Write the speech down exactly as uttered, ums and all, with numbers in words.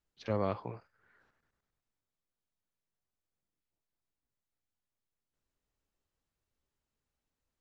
Trabajo.